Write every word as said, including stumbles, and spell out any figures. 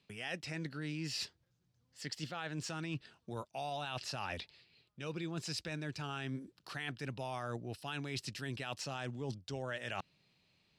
We had ten degrees, sixty-five and sunny. We're all outside. Nobody wants to spend their time cramped in a bar. We'll find ways to drink outside. We'll door it up.